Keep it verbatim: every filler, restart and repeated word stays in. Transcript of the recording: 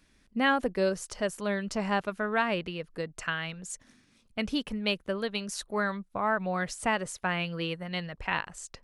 Now the ghost has learned to have a variety of good times, and he can make the living squirm far more satisfyingly than in the past.